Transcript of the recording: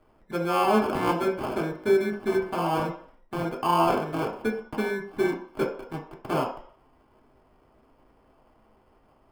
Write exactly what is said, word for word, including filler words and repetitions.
The knowledge of it by thirty feet high, and I am at sixteen feet thick at the top.